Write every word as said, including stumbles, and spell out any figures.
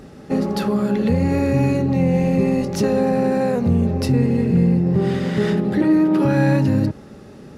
Étoilé une éternité, plus près de